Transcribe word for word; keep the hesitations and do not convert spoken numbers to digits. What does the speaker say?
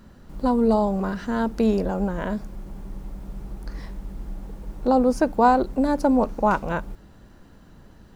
เราลองมาห้าปีแล้วนะเรารู้สึกว่าน่าจะหมดหวังอะ